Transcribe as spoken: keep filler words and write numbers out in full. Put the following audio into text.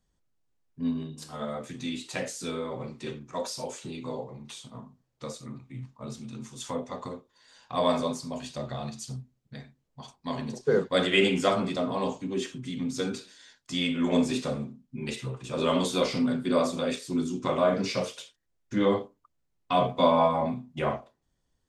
Hm, äh, für die ich Texte und den Blogs auflege und äh, das irgendwie alles mit Infos vollpacke. Aber ansonsten mache ich da gar nichts mehr. Nee, mach, mach ich nichts. Okay. Weil die wenigen Sachen, die dann auch noch übrig geblieben sind, die lohnen sich dann nicht wirklich. Also da musst du da schon, entweder hast du da echt so eine super Leidenschaft für, aber ja.